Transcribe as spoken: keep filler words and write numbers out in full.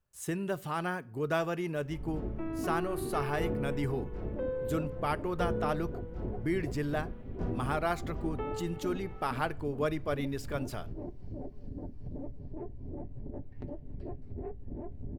सिन्धफाना गोदावरी नदीको सानो सहायक नदी हो जुन पाटोदा तालुक, बिड जिल्ला, महाराष्ट्रको चिन्चोली पाहाडको वरिपरि निस्कन्छ।